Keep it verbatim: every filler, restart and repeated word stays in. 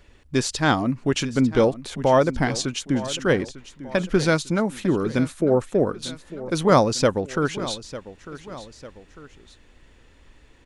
This town, which had been built to bar the passage through the strait, had possessed no fewer than four forts, as well as several churches.